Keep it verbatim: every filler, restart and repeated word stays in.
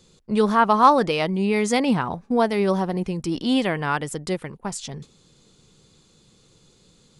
You'll have a holiday on New Year's anyhow. Whether you'll have anything to eat or not is a different question.